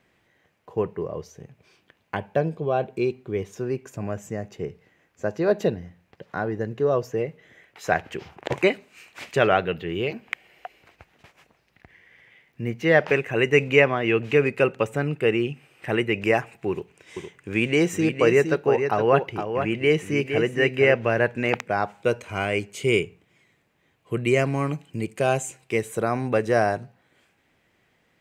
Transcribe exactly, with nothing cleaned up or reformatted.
ખોટું આવશે. આતંકવાદ એક વૈશ્વિક સમસ્યા છે. સાચી વાત છે ને? તો આ વિધાન કેવું આવશે? સાચું. ઓકે, ચાલો આગળ જોઈએ. નીચે આપેલ ખાલી જગ્યામાં યોગ્ય વિકલ્પ પસંદ કરી ખાલી જગ્યા પૂરો. વિદેશી પર્યટકો આવવાથી વિદેશી ખાલી જગ્યા ભારતને પ્રાપ્ત થાય છે. હુડિયામણ, નિકાસ કે શ્રમ બજાર